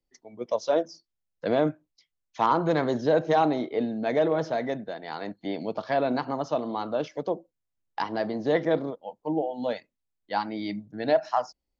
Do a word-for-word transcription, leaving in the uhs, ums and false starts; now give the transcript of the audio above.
كمبيوتر ساينس. تمام. فعندنا بالذات يعني المجال واسع جدا. يعني انت متخيله ان احنا مثلا ما عندناش كتب، احنا بنذاكر كله اونلاين. يعني بنبحث